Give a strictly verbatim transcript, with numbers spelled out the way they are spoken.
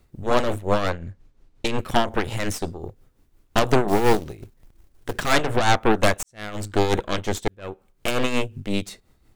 one of one, incomprehensible, otherworldly, the kind of rapper that sounds good on just about any beat